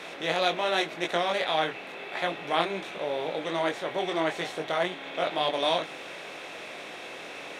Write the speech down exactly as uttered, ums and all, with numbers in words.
Yeah, hello, my name's Nick Harley. I help run or organise, I've organised this today at Marble Arch.